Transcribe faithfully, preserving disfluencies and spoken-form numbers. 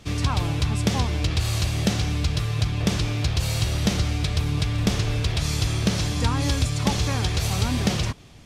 Tower has fallen. Dire's top barracks are under attack.